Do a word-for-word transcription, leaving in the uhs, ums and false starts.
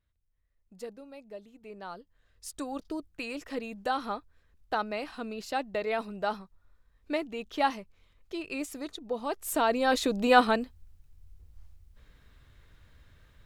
ਜਦੋਂ ਮੈਂ ਗਲੀ ਦੇ ਨਾਲ ਸਟੋਰ ਤੋਂ ਤੇਲ ਖ਼ਰੀਦਦਾ ਹਾਂ ਤਾਂ ਮੈਂ ਹਮੇਸ਼ਾ ਡਰਿਆ ਹੁੰਦਾ ਹਾਂ। ਮੈਂ ਦੇਖਿਆ ਹੈ ਕੀ ਇਸ ਵਿੱਚ ਬਹੁਤ ਸਾਰੀਆਂ ਅਸ਼ੁੱਧੀਆਂ ਹਨ।